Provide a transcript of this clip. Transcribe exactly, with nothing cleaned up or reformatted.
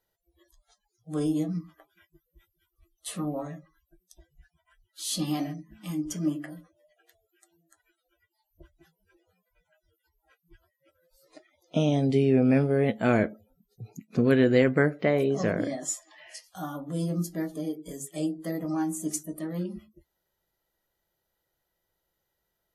William, Troy, Shannon, and Tamika. And do you remember it, or what are their birthdays? Oh, or yes. Uh, William's birthday is eight thirty-one sixty-three.